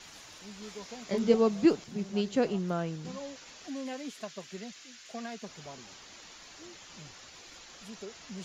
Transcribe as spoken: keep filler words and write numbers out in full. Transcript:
And they were built with nature in mind.